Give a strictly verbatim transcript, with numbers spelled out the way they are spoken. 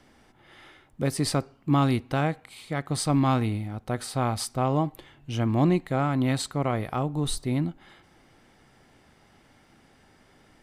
Veci sa mali tak, ako sa mali, a tak sa stalo, že Monika a neskôr aj Augustín